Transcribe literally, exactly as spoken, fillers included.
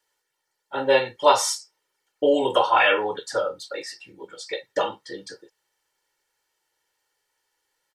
And then plus all of the higher order terms basically will just get dumped into this.